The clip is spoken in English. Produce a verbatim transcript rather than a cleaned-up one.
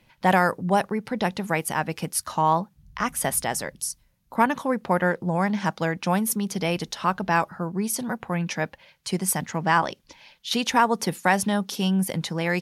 that are what reproductive rights advocates call access deserts. Chronicle reporter Lauren Hepler joins me today to talk about her recent reporting trip to the Central Valley. She traveled to Fresno, Kings, and Tulare